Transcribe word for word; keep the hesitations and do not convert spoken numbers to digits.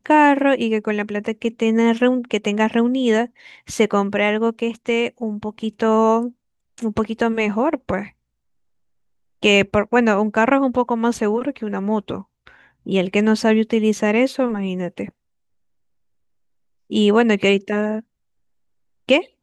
carro y que con la plata que, tenga reun- que tenga reunida se compre algo que esté un poquito, un poquito mejor, pues. Que, por, bueno, un carro es un poco más seguro que una moto. Y el que no sabe utilizar eso, imagínate. Y bueno, que ahorita, ¿qué?